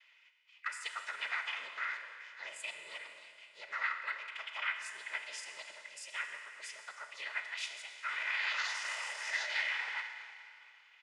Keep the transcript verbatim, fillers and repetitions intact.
Astipotong nevágányba lezemljen je malá planetka, která vznikla, když se někdo kdysi dávno pokusil okopírovat vaše země.